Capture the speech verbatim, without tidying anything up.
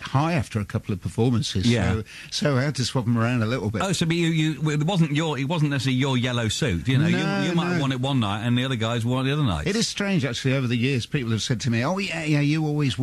high after a couple of performances. Yeah. So, so I had to swap them around a little bit. Oh, so you, you, it wasn't your, it wasn't necessarily your yellow suit. You know, no, you, you might no. have won it one night and the other guys won it the other night. It is strange, actually, over the years, people have said to me, oh, yeah, yeah, you always